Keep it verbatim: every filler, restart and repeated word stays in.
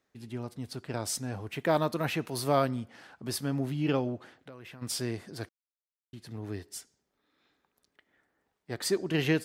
dělat něco krásného. Čeká na to naše pozvání, aby jsme mu vírou dali šanci začít mluvit. Jak si udržet